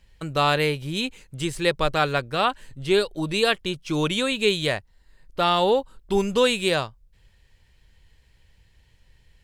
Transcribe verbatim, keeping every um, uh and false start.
दुकानदारै गी जिसलै पता लग्गा जे उ'दी हट्टी चोरी होई गेई ऐ तां ओह् तुंद होई गेआ।